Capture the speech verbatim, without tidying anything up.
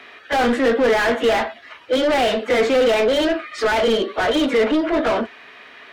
更是不了解。因为这些原因，所以我一直听不懂